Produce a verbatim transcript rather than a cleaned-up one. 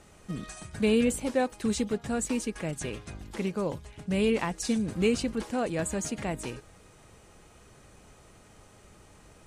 매일 새벽 두 시부터 세 시까지, 그리고 매일 아침 네 시부터 여섯 시까지.